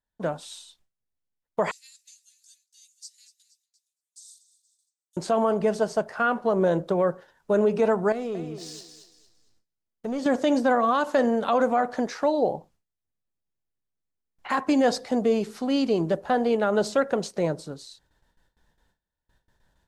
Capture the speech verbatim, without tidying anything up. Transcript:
us. For when someone gives us a compliment or when we get a raise. And these are things that are often out of our control. Happiness can be fleeting depending on the circumstances.